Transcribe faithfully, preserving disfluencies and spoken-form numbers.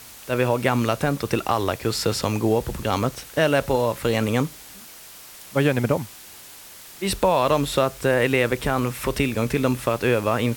där vi har gamla tentor till alla kurser som går på programmet eller på föreningen. Vad gör ni med dem? Vi sparar dem så att elever kan få tillgång till dem för att öva